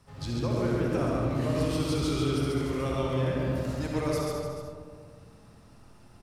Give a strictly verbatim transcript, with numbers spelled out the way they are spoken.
Dzień dobry, witam. Bardzo się cieszę, że jestem w Radomie. Nie po raz